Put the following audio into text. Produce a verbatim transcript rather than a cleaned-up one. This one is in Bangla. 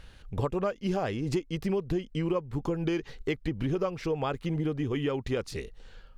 ঘটনা ইহাই যে ইতিমধ্যেই ইউরোপ ভূখণ্ডের একটি বৃহদাংশ মার্কিন বিরোধী হইয়া উঠিয়াছে।